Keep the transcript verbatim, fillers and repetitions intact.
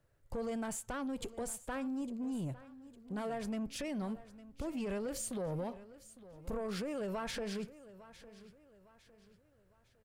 коли настануть останні дні, належним чином повірили в Слово, прожили ваше життя.